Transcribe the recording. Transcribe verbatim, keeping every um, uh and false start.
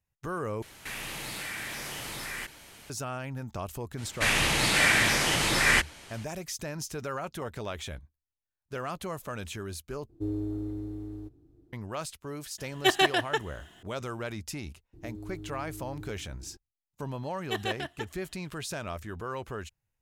Burrow. Design and thoughtful construction. And that extends to their outdoor collection. Their outdoor furniture is built in rust-proof stainless steel hardware, weather-ready teak, and quick-dry foam cushions. For Memorial Day, get fifteen percent off your Burrow purchase.